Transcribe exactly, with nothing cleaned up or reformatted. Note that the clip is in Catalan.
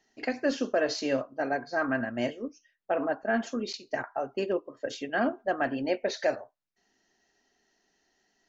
En cas de superació de l'examen emesos, permetran sol·licitar el títol professional de mariner pescador.